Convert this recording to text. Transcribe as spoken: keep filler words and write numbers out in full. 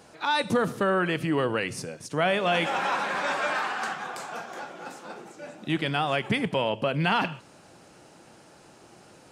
I'd prefer it if you were racist, right? Like, you can not like people, but not